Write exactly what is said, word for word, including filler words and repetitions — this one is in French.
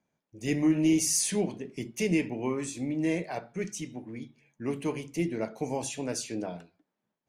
Des menées sourdes et ténébreuses minaient à petit bruit l'autorité de la Convention nationale.